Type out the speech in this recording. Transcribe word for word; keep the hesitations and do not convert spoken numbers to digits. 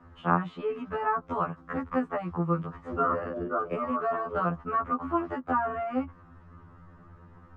Așa, și eliberator. Cred că ăsta e cuvântul. Eliberator. Mi-a plăcut foarte tare